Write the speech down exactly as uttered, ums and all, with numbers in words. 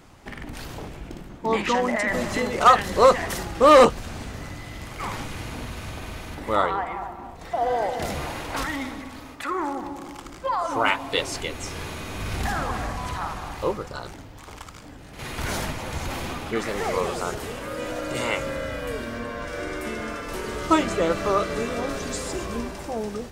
We're going to continue. Oh, oh, oh! Where are you? Four, three, two, one. Crap biscuits. Overtime. Here's any overtime. Dang. Why is there for me? I'm just sitting in the corner.